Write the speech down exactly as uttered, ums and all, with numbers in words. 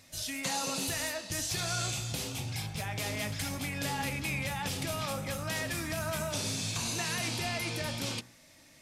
幸せでしょ輝く未来に憧れるよ泣いていたと